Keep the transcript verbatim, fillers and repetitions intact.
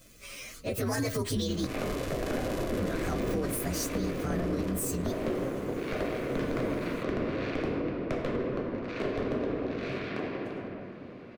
It's a wonderful community. Forward slash Steve Vinyl in Sydney.